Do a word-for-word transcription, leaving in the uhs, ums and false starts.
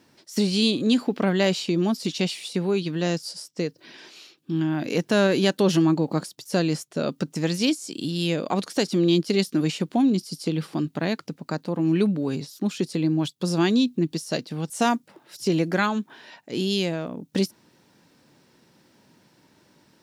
Среди них управляющей эмоцией чаще всего является стыд. Это я тоже могу как специалист подтвердить. И... А вот, кстати, мне интересно, вы еще помните телефон проекта, по которому любой из слушателей может позвонить, написать в WhatsApp, в Telegram и...